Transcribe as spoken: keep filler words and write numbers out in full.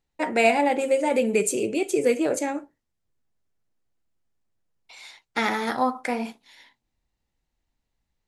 Bạn bè hay là đi với gia đình để chị biết chị giới thiệu cho? À, ok.